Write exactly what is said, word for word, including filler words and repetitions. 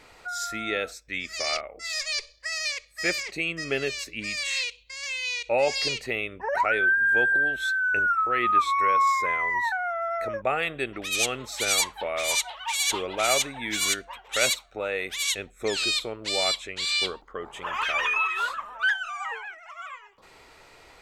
C S D files, fifteen minutes each, all contain coyote vocals and prey distress sounds combined into one sound file to allow the user to press play and focus on watching for approaching coyotes.